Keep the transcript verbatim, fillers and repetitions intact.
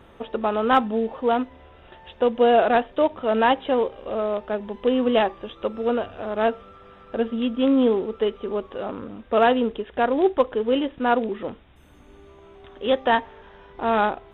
чтобы оно набухло, чтобы росток начал э, как бы появляться, чтобы он раз, разъединил вот эти вот э, половинки скорлупок и вылез наружу. Это э,